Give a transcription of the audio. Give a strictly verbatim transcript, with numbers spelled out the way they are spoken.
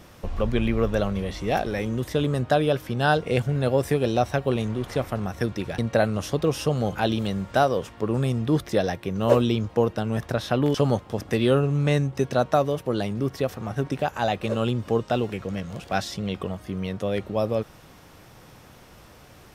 Los propios libros de la universidad. La industria alimentaria al final es un negocio que enlaza con la industria farmacéutica. Mientras nosotros somos alimentados por una industria a la que no le importa nuestra salud, somos posteriormente tratados por la industria farmacéutica a la que no le importa lo que comemos. Vas sin el conocimiento adecuado al